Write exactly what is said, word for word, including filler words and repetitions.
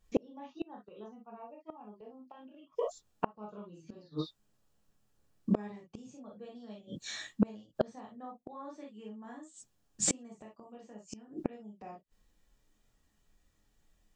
Imagínate, las empanadas de camarón que son tan ricas a cuatro mil pesos. Baratísimo. Vení, vení, vení. O sea, no puedo seguir más sin esta conversación. Preguntar